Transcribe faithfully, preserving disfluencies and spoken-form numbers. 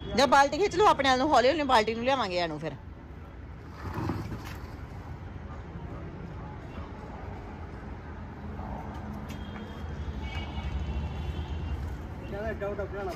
ਜਾਂ ਬਾਲਟੀ ਖਿੱਚ ਲਓ ਆਪਣੇ ਨੂੰ, ਹੌਲੀ ਹੌਲੀ ਬਾਲਟੀ ਨੂੰ ਲਿਆਵਾਂਗੇ ਇਹਨੂੰ ਫਿਰ।